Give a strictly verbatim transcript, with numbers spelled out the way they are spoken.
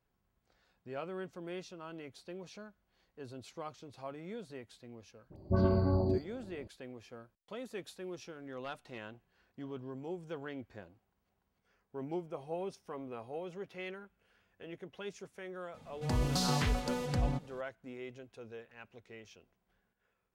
The other information on the extinguisher is instructions how to use the extinguisher. To use the extinguisher, place the extinguisher in your left hand. You would remove the ring pin. Remove the hose from the hose retainer, and you can place your finger along the nozzle to help direct the agent to the application.